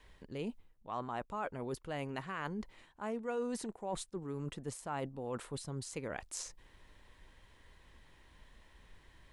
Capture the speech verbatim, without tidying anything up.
While my partner was playing the hand, I rose and crossed the room to the sideboard for some cigarettes.